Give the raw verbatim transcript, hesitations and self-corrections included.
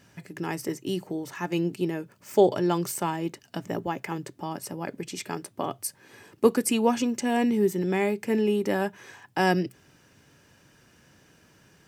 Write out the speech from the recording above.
recognised as equals, having, you know, fought alongside of their white counterparts, their white British counterparts. Booker T. Washington, who is an American leader, um,